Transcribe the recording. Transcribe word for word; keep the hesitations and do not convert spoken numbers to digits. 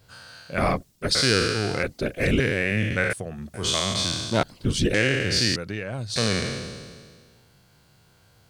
er baseret på, at alle er i platformen på samme tid. Ja. Det vil sige, at alle kan se, hvad det er. Så